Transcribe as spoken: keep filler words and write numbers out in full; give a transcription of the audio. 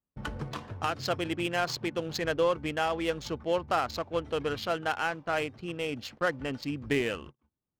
At sa Pilipinas, pitong senador binawi ang suporta sa kontrobersyal na anti-teenage pregnancy bill.